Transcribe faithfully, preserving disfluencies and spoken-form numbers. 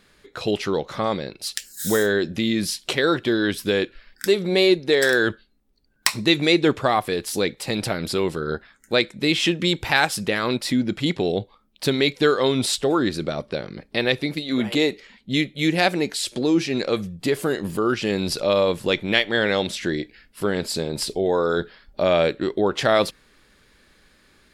cultural comments where these characters that they've made their they've made their profits like ten times over, like they should be passed down to the people to make their own stories about them. And I think that you would right. get you you'd have an explosion of different versions of like Nightmare on Elm Street, for instance, or uh or Child's